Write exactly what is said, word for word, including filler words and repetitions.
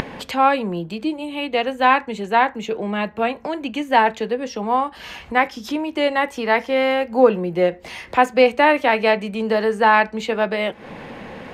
تایمی دیدین این هی داره زرد میشه زرد میشه اومد پایین، اون دیگه زرد شده به شما نه کیکی میده نه تیرک گل میده. پس بهتره که اگر دیدین داره زرد میشه و به